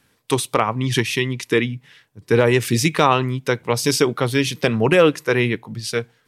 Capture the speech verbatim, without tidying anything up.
to správné řešení, který teda je fyzikální, tak vlastně se ukazuje, že ten model, který jakoby se